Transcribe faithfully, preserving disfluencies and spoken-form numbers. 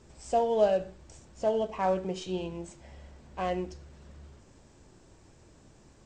solar solar powered machines, and